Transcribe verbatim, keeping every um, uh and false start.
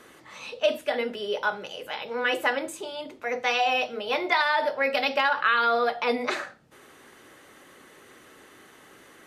It's gonna be amazing. My seventeenth birthday, me and Doug, we're gonna go out and